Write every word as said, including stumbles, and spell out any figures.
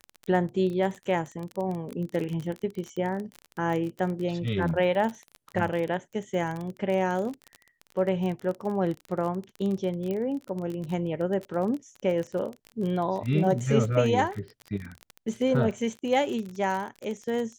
plantillas que hacen con inteligencia artificial, hay también Sí, carreras, carreras que se han creado, por ejemplo, como el prompt engineering, como el ingeniero de prompts, que eso no, sí, no yo no sabía existía. que existía. Sí, no Ja, existía y ya eso es